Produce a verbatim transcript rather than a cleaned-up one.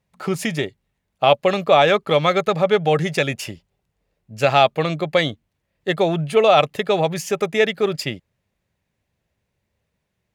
ଖୁସି ଯେ ଆପଣଙ୍କ ଆୟ କ୍ରମାଗତ ଭାବେ ବଢ଼ିଚାଲିଛି, ଯାହା ଆପଣଙ୍କ ପାଇଁ ଏକ ଉଜ୍ଜ୍ୱଳ ଆର୍ଥିକ ଭବିଷ୍ୟତ ତିଆରି କରୁଛି।